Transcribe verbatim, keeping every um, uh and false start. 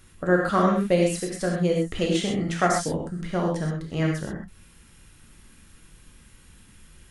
but her calm face fixed on his, patient and trustful, compelled him to answer.